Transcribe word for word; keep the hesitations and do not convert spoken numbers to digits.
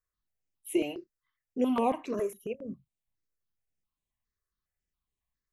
Sim. No norte, lá em cima.